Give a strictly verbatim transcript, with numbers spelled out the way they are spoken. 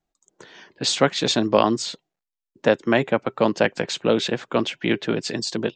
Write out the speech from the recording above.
The structures and bonds that make up a contact explosive contribute to its instability.